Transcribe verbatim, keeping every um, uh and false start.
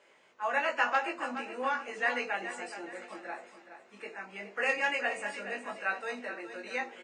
Ahora la etapa que continúa es la legalización del contrato y que también previa legalización del contrato de interventoría